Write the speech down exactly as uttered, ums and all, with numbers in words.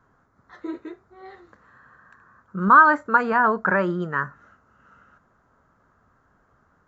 малость моя Украина